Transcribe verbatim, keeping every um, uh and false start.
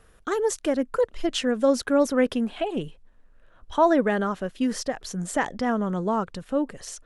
I must get a good picture of those girls raking hay. Polly ran off a few steps and sat down on a log to focus.